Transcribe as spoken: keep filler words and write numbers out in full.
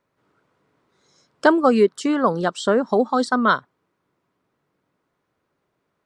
今個月豬籠入水好開心啊！